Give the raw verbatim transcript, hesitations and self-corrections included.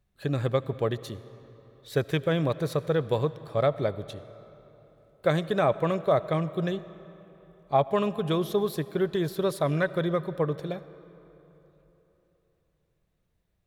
ସମ୍ମୁଖୀନ ହେବାକୁ ପଡ଼ିଚି, ସେଥିପାଇଁ ମତେ ସତରେ ବହୁତ ଖରାପ ଲାଗୁଚି, କାହିଁକିନା ଆପଣଙ୍କ ଆକାଉଣ୍ଟକୁ ନେଇ ଆପଣଙ୍କୁ ଯୋଉ ସବୁ ସିକ୍ୟୁରିଟି ଇସ୍ୟୁର ସାମ୍ନା କରିବାକୁ ପଡ଼ୁଥିଲା ।